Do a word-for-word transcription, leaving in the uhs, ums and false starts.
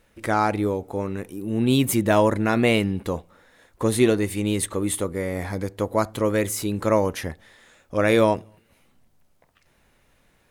Cario con un easy da ornamento, così lo definisco, visto che ha detto quattro versi in croce. Ora io